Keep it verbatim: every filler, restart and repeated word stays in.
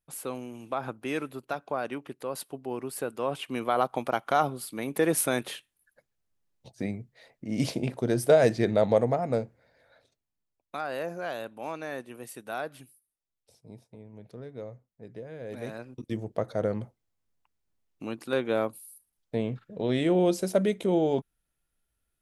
Nossa, um barbeiro do Taquaril que torce pro Borussia Dortmund e vai lá comprar carros? Bem interessante. Sim. E, e curiosidade, ele namora uma anã. Ah, é, é, é bom, né? Diversidade. Sim, sim, muito legal. Ele é, ele é É, inclusivo pra caramba. muito legal. Sim. E o, você sabia que o